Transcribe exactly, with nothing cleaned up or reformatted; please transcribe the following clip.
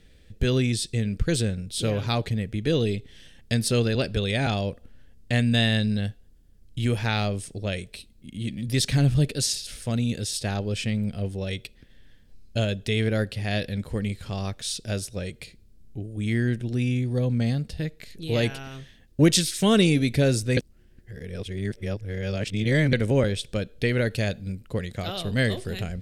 Billy's in prison, so yeah. how can it be Billy? And so they let Billy out, and then you have like you, this kind of like a funny establishing of like uh, David Arquette and Courtney Cox as like weirdly romantic, yeah. like, which is funny because they they're divorced, but David Arquette and Courtney Cox oh, were married okay. for a time.